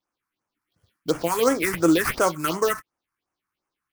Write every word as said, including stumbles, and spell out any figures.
The following is the list of number of